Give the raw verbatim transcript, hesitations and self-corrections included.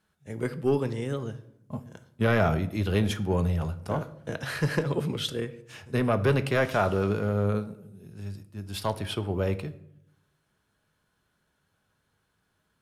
Ik ben geboren in Heerlen. Oh. Ja, ja, iedereen is geboren in Heerlen, toch? Ja, ja. Over Maastricht. Nee, maar binnen Kerkrade, uh, de, de stad heeft zoveel wijken.